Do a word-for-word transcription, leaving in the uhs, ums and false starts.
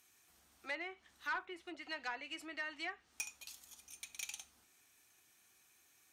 मैंने half tea spoon जितना garlic इसमें डाल दिया।